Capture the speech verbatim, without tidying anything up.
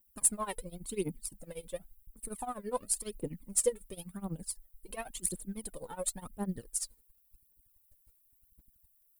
That's my opinion too, said the Major. For if I am not mistaken, instead of being harmless, the Gauchos are formidable out-and-out bandits.